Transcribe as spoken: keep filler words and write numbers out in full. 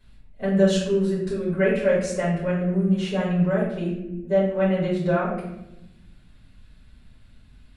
And thus cools it to a greater extent when the moon is shining brightly than when it is dark.